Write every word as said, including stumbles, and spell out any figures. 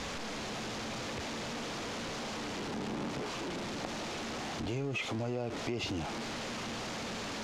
Девочка моя, песня.